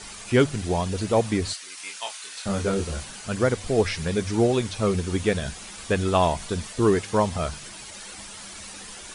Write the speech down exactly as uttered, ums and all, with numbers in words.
She opened one that had obviously been often turned over, and read a portion in the drawling tone of a beginner, then laughed and threw it from her.